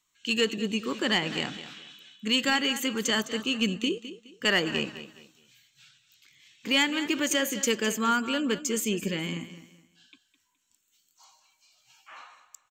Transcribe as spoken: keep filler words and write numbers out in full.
की गतिविधि को कराया गया। गृह कार्य एक से पचास तक की गिनती कराई गई। क्रियान्वयन के पश्चात शिक्षक का समाकलन बच्चे सीख रहे हैं।